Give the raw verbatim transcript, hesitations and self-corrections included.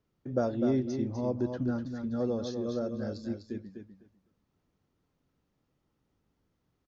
بقیه تیم‌ها بتونن فینال آسیا رو از نزدیک ببینن.